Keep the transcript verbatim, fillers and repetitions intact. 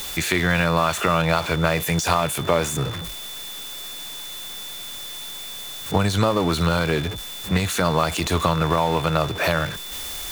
You figure in her life growing up had made things hard for both of them. When his mother was murdered, Nick felt like he took on the role of another parent.